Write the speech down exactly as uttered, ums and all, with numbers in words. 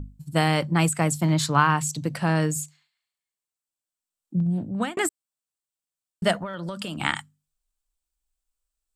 that nice guys finish last, because when is that we're looking at?